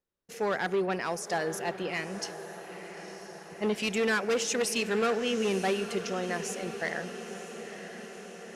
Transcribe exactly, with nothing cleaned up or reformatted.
before everyone else does at the end. And if you do not wish to receive remotely, we invite you to join us in prayer.